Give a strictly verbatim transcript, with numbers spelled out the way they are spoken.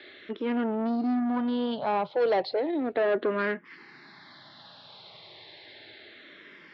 কি যেন নীলমণি ফুল আছে, ওটা তোমার